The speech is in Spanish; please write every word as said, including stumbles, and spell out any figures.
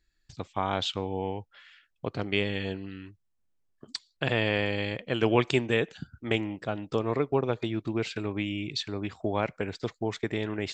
Sofás o, o también eh, el de Walking Dead. Me encantó. No recuerdo a qué youtuber se lo vi, se lo vi jugar, pero estos juegos que tienen una